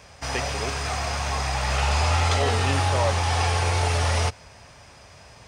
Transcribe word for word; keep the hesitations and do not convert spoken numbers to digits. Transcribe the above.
Fix it up. Oh, inside.